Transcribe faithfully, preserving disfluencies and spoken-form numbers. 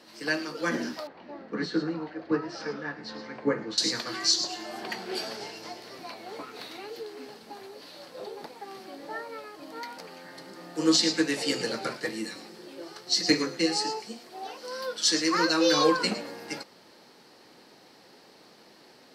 El alma guarda. Por eso el único que puede sanar esos recuerdos se llama Jesús. Uno siempre defiende la parteridad. Si te golpeas el pie, tu cerebro da una orden de